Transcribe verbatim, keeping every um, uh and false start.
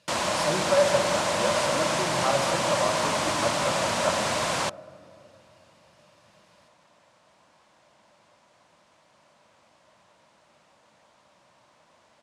صحیفہ خطیہ صنعت کے لحاظ سے تواتر کی حد تک رکھتا ہے۔